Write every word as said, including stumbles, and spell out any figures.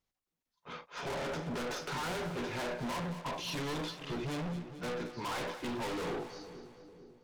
For at that time it had not occurred to him that it might be hollow.